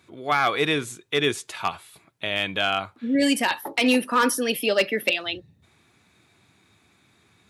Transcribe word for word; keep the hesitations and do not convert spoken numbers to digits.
Wow, it is it is tough. And uh, really tough. And you constantly feel like you're failing.